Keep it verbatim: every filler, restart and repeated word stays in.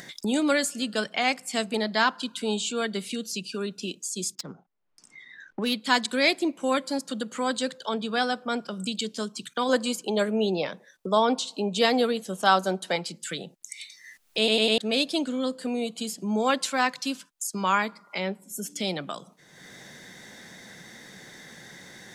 Numerous legal acts have been adopted to ensure the food security system. We attach great importance to the project on development of digital technologies in Armenia, launched in January two thousand twenty-three, and making rural communities more attractive, smart, and sustainable.